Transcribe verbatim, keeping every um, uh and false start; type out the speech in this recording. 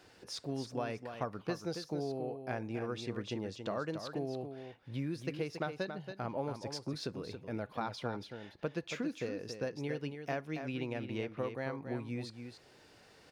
Schools, Schools like, like Harvard Business, Business School, School and the University of Virginia's Darden, Darden School, School use the case method, method um, almost um, exclusively, exclusively in their classrooms. In their classrooms. But the but truth, the truth is, is that nearly, nearly every leading M B A program, program will use